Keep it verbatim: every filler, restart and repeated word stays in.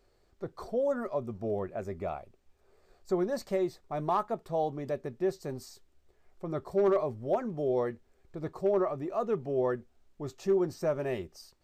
the corner of the board as a guide. So in this case, my mock-up told me that the distance from the corner of one board to the corner of the other board was two and seven eighths.